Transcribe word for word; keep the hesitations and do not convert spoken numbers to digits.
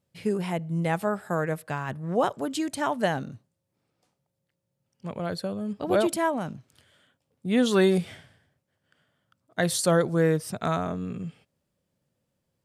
who had never heard of God, what would you tell them? What would I tell them? What well, would you tell them? Usually I start with, um,